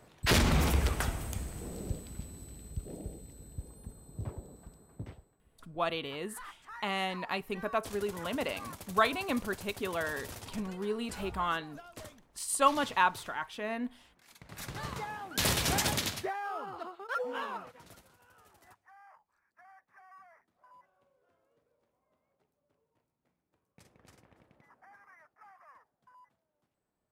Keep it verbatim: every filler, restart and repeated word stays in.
what it is. And I think that that's really limiting. Writing in particular can really take on so much abstraction. Down! Down!